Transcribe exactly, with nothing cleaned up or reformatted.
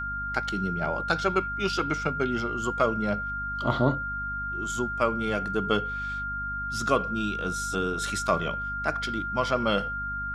takie nie miało. Tak, żeby już żebyśmy byli zupełnie Aha. zupełnie jak gdyby zgodni z, z historią. Tak, czyli możemy